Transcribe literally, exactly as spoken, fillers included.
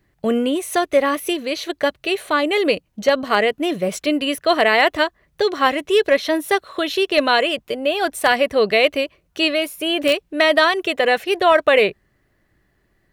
उन्नीस सौ तिरासी विश्व कप के फाइनल में जब भारत ने वेस्टइंडीज़ को हराया था तो भारतीय प्रशंसक खुशी के मारे इतने उत्साहित हो गए थे कि वे सीधे मैदान की तरफ ही दौड़ पड़े।